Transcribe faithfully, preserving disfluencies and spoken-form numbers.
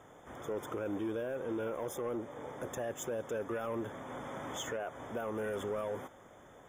So let's go ahead and do that, and uh, also attach that uh, ground strap down there as well.